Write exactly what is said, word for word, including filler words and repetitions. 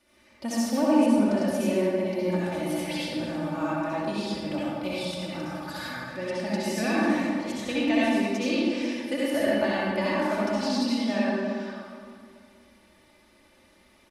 Das Vorlesen und Erzählen in den Adventsheftchen übernommen habe, weil ich bin doch echt immer noch krank. Vielleicht könnt ihr es hören. Ich trinke ganz viel Tee, sitze in einem Berg von Taschentüchern